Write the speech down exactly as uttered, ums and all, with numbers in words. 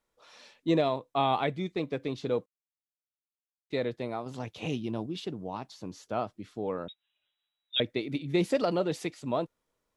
You know, uh, I do think that things should open. The other thing, I was like, hey, you know, we should watch some stuff before. Like they they, they said another six months.